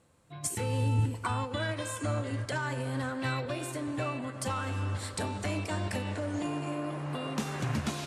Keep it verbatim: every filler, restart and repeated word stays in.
See, our word is slowly dying. I'm not wasting no more time. Don't think I could believe you.